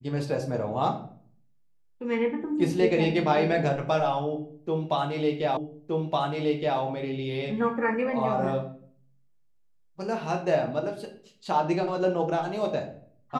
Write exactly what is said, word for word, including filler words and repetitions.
कि मैं स्ट्रेस में रहूँ। हाँ, तो मैंने तो तुमसे किस लिए ये करी है कि भाई मैं घर पर आऊँ, तुम पानी लेके आओ, तुम पानी लेके आओ मेरे लिए। नौकरानी बन और जाऊं मैं? मतलब हद है, मतलब श- शादी का मतलब नौकरानी होता है?